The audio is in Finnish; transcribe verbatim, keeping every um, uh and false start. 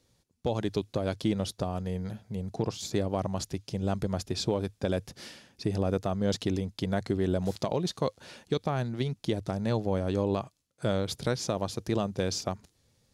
pohdituttaa ja kiinnostaa, niin, niin kurssia varmastikin lämpimästi suosittelet. Siihen laitetaan myöskin linkki näkyville, mutta olisiko jotain vinkkiä tai neuvoja, jolla ö, stressaavassa tilanteessa